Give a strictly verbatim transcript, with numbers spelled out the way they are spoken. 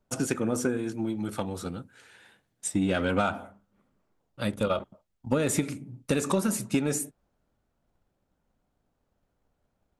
que se conoce, es muy, muy famoso, ¿no? Sí, a ver, va. Ahí te va. Voy a decir tres cosas y tienes